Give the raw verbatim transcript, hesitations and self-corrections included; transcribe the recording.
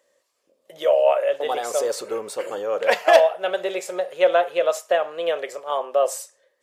Ja, det om man liksom, ens är så dum så att man gör det. Ja, nej, men det är liksom hela, hela stämningen liksom andas